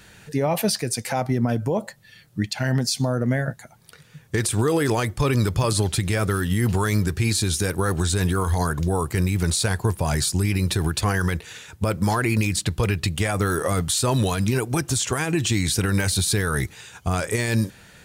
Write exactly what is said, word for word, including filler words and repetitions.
The office gets a copy of my book, Retirement Smart America. It's really like putting the puzzle together. You bring the pieces that represent your hard work and even sacrifice leading to retirement. But Marty needs to put it together, uh, someone, you know, with the strategies that are necessary. Uh, and